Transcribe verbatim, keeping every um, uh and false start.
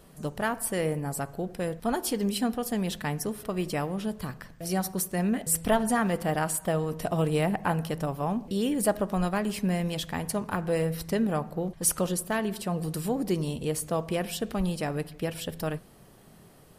do pracy, na zakupy. Ponad siedemdziesiąt procent mieszkańców powiedziało, że tak. W związku z tym sprawdzamy teraz tę teorię ankietową i zaproponowaliśmy mieszkańcom, aby w tym roku skorzystali w ciągu dwóch dni. Jest to pierwszy poniedziałek i pierwszy wtorek.